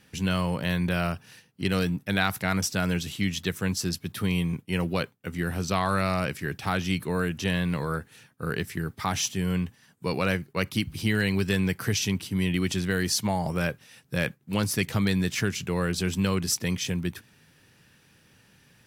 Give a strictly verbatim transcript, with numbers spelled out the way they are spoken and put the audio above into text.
know, and uh, you know, in, in Afghanistan, there's a huge differences between, you know, what if you're Hazara, if you're a Tajik origin, or or if you're Pashtun. But what I, what I keep hearing within the Christian community, which is very small, that that once they come in the church doors, there's no distinction between